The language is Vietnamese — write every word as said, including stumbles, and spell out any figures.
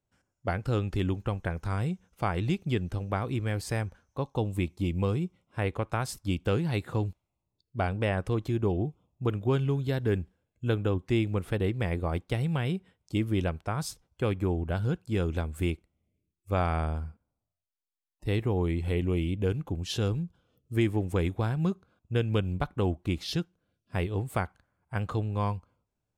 Bản thân thì luôn trong trạng thái phải liếc nhìn thông báo email xem có công việc gì mới hay có task gì tới hay không. Bạn bè thôi chưa đủ, mình quên luôn gia đình. Lần đầu tiên mình phải để mẹ gọi cháy máy chỉ vì làm task cho dù đã hết giờ làm việc. Và... Thế rồi hệ lụy đến cũng sớm. Vì vùng vẫy quá mức nên mình bắt đầu kiệt sức, hay ốm vặt, ăn không ngon.